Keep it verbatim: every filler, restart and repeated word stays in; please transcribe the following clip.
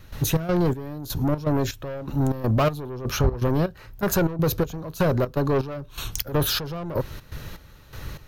Potencjalnie więc może mieć to bardzo duże przełożenie na ceny ubezpieczeń O C, dlatego że rozszerzamy